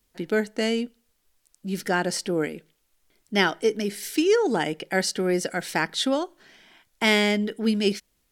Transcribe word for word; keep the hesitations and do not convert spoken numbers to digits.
Happy birthday. You've got a story. Now, it may feel like our stories are factual, and we may